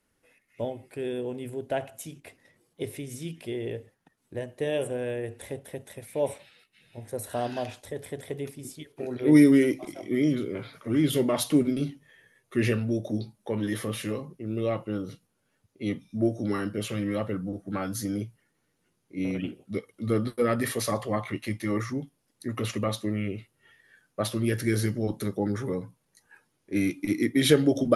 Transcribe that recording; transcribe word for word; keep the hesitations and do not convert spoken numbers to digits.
Donc, euh, au niveau tactique et physique, euh, l'Inter euh, est très, très, très fort. Donc, ça sera un match très, très, très difficile pour le Oui, F C oui, Barcelone. oui, oui, ils ont Bastoni, que j'aime beaucoup comme défenseur. Il me rappelle, et beaucoup, moi, une personne, il me rappelle beaucoup Maldini. Et Oui, de, de, de la défense à trois qui, qui était au jour, je pense que Bastoni, Bastoni est très important comme joueur. Et, et, et j'aime beaucoup